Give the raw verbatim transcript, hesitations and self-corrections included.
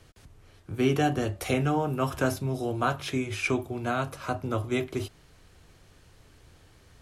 Weder der Tenno noch das Muromachi-Shogunat hatten noch wirklich